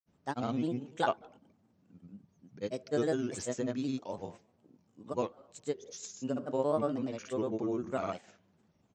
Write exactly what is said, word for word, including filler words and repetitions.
Tanning Club, Better Assembly of God, Singapore Metropole Drive.